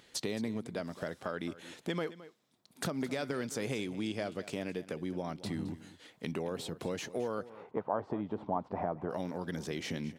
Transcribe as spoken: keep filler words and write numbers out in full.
standing with the Democratic Party, they might come together and say, hey, we have a candidate that we want to endorse or push, or if our city just wants to have their own organization